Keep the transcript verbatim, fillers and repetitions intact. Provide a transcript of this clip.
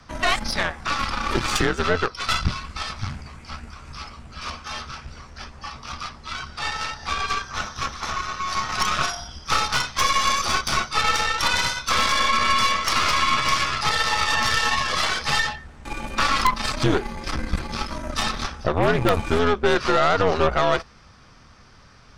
Adventure. Here's Adventure. Do it. I've already gone through it a bit, but I don't know how I